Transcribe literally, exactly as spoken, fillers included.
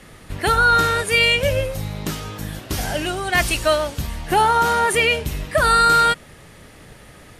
Così lunatico, così, così